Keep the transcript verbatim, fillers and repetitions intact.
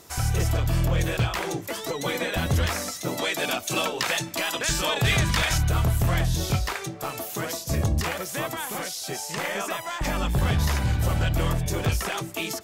It's the way that I move, the way that I dress, the way that I flow, that got them so impressed. I'm fresh, I'm fresh to death, I'm fresh as hell, I'm hella fresh. From the north to the south, east